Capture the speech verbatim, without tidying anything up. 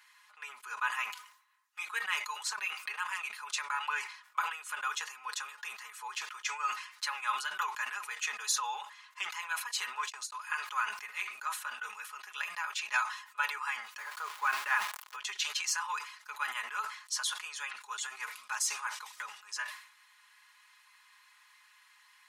Bắc Ninh vừa ban hành. Nghị quyết này cũng xác định đến năm hai nghìn không trăm ba mươi, Bắc Ninh phấn đấu trở thành một trong những tỉnh thành phố trực thuộc trung ương trong nhóm dẫn đầu cả nước về chuyển đổi số, hình thành và phát triển môi trường số an toàn, tiện ích, góp phần đổi mới phương thức lãnh đạo chỉ đạo và điều hành tại các cơ quan đảng, tổ chức chính trị xã hội, cơ quan nhà nước, sản xuất kinh doanh của doanh nghiệp và sinh hoạt cộng đồng người dân.